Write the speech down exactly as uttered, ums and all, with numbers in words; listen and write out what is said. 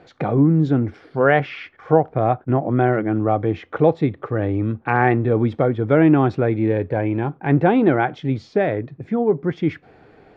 scones and fresh, proper, not American rubbish, clotted cream. And uh, we spoke to a very nice lady there, Dana. And Dana actually said, if you're a British